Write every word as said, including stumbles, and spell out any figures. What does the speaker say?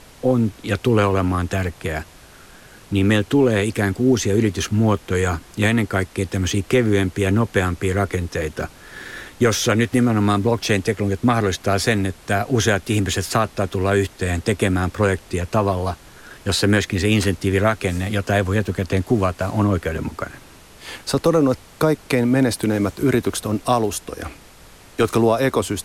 on ja tulee olemaan tärkeää, niin meillä tulee ikään kuin uusia ylitysmuotoja ja ennen kaikkea tämmöisiä kevyempiä, nopeampia rakenteita, jossa nyt nimenomaan blockchain-teknologiat mahdollistaa sen, että useat ihmiset saattaa tulla yhteen tekemään projektia tavalla, jossa myöskin se insentiivirakenne, jota ei voi etukäteen kuvata, on oikeudenmukainen. Sä oot todennut, että kaikkein menestyneimmät yritykset on alustoja, jotka luo ekosysteemiä.